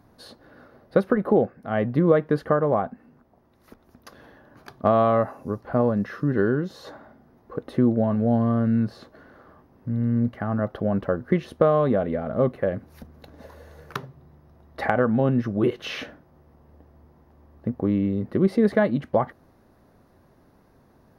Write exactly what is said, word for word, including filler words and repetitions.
So that's pretty cool. I do like this card a lot. Uh, Repel Intruders. Put two one ones. Mm, counter up to one target creature spell. Yada yada. Okay. Tattermunge Witch. I think we... Did we see this guy? Each block...